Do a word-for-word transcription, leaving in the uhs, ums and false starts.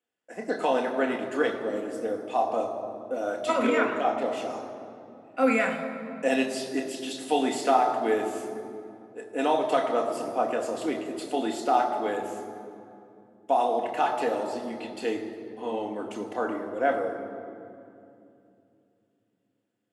I think they're calling it Ready to Drink, right? Is their pop-up uh, to oh, go yeah. cocktail shop. Oh yeah. And it's it's just fully stocked with, and Alba talked about this on the podcast last week. It's fully stocked with bottled cocktails that you can take home or to a party or whatever.